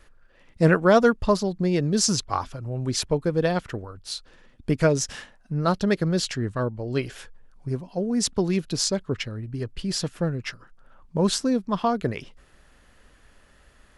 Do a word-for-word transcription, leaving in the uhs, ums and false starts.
And it rather puzzled me and Missus Boffin when we spoke of it afterwards, because, not to make a mystery of our belief, we have always believed a secretary to be a piece of furniture, mostly of mahogany.